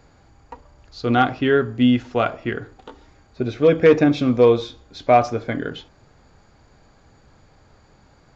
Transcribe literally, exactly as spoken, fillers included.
So not here, B flat here. So just really pay attention to those spots of the fingers.